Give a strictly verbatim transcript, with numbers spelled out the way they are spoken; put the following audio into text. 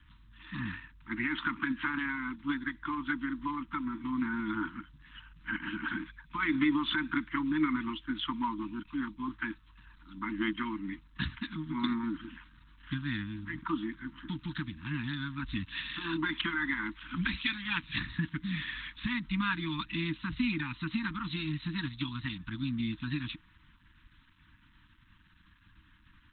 Riesco a pensare a due o tre cose per volta, ma non a... Poi vivo sempre più o meno nello stesso modo, per cui a volte sbaglio i giorni. Vabbè, è così. Può, può capitare, eh, vacci. Un vecchio ragazzo. Un vecchio ragazzo. Senti Mario, eh, stasera, stasera però si, stasera si gioca sempre, quindi stasera ci...